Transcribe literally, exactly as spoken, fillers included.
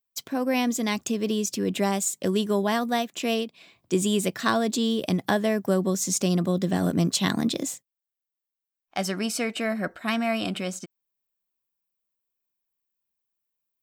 programs and activities to address illegal wildlife trade, disease ecology, and other global sustainable development challenges. As a researcher, her primary interest